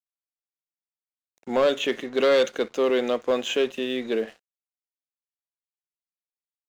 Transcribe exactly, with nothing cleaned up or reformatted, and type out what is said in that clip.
Мальчик играет, который на планшете игры.